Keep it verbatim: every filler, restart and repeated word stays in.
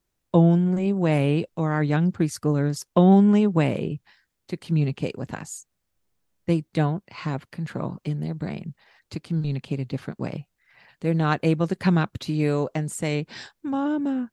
only way, or our young preschoolers' only way to communicate with us. They don't have control in their brain to communicate a different way. They're not able to come up to you and say, Mama,